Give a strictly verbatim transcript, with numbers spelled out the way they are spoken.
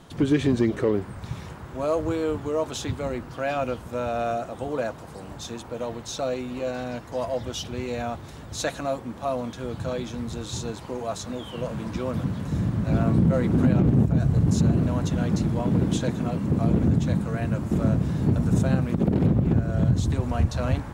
Positions in, Colin? Well, we're, we're obviously very proud of, uh, of all our performances, but I would say uh, quite obviously our second open pole on two occasions has, has brought us an awful lot of enjoyment. Um, very proud of the fact that uh, in nineteen eighty-one we were second open pole with a checker end of, uh, of the family that we uh, still maintain.